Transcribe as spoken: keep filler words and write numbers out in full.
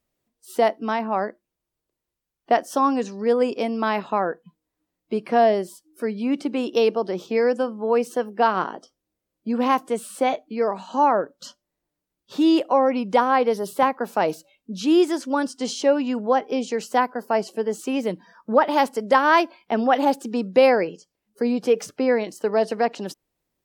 set my heart. That song is really in my heart because for you to be able to hear the voice of God, you have to set your heart. He already died as a sacrifice. Jesus wants to show you what is your sacrifice for the season, what has to die and what has to be buried for you to experience the resurrection of